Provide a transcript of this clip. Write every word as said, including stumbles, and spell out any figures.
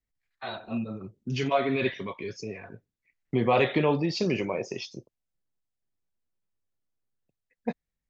Ha, anladım. Cuma günleri kebap yiyorsun yani. Mübarek gün olduğu için mi Cuma'yı seçtin?